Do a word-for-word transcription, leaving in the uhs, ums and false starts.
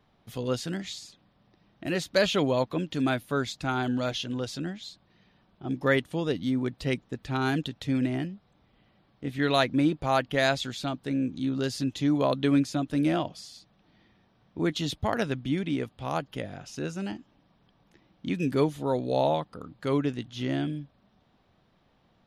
For listeners, and a special welcome to my first-time Russian listeners. I'm grateful that you would take the time to tune in. If you're like me, podcasts are something you listen to while doing something else, which is part of the beauty of podcasts, isn't it? You can go for a walk or go to the gym,